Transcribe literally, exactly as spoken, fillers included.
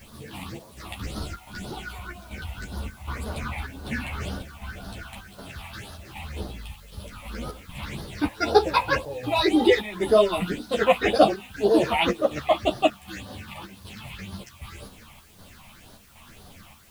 Not even getting it in the goal line.